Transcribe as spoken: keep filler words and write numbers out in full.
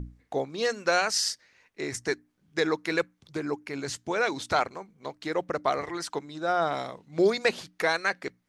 comiendas este, de, lo que le, de lo que les pueda gustar, ¿no? No quiero prepararles comida muy mexicana que